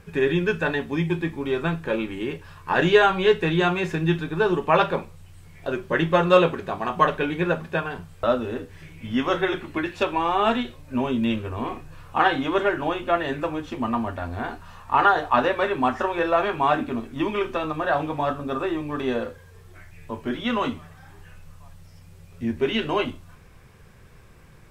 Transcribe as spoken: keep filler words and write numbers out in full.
தெரிந்து தன்னை புதுப்பித்துக் கூடியதான் கல்வி. அறியாமையே தெரியாமையே செஞ்சுட்டு இருக்கிறது அது ஒரு பழக்கம். அது படிப்பா இருந்தாலும் அப்படித்தான், மனப்பாட கல்விங்கிறது அப்படித்தானே. அதாவது இவர்களுக்கு பிடிச்ச மாதிரி நோய் நீங்கணும், ஆனா இவர்கள் நோய்க்கான எந்த முயற்சியும் பண்ண மாட்டாங்க. ஆனா அதே மாதிரி மற்றவங்க எல்லாமே மாறிக்கணும், இவங்களுக்கு தகுந்த மாதிரி அவங்க மாறணுங்கிறத இவங்களுடைய பெரிய நோய். இது பெரிய நோய்.